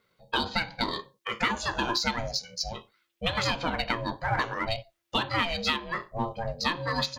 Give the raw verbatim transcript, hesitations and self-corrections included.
El fet que, a causa de la seva llicència, només el fabricant del programari pot realitzar-ne o autoritzar-ne les